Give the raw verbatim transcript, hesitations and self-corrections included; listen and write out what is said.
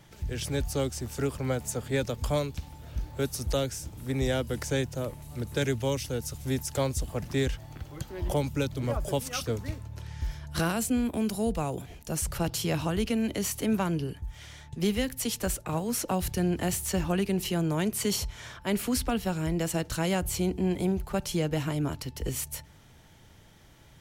Es war nicht so, früher hat sich jeder gekannt. Heutzutage, wie ich eben gesagt habe, mit dieser Baustelle hat sich wie das ganze Quartier komplett um den Kopf gestellt. Rasen und Rohbau. Das Quartier Holligen ist im Wandel. Wie wirkt sich das aus auf den S C Holligen vierundneunzig, ein Fußballverein, der seit drei Jahrzehnten im Quartier beheimatet ist?